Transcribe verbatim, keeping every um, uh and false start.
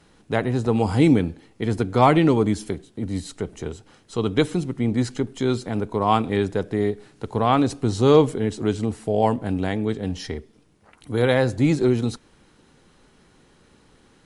that it is the muhaymin, it is the guardian over these these scriptures. So the difference between these scriptures and the Quran is that they, the Quran is preserved in its original form and language and shape, whereas these original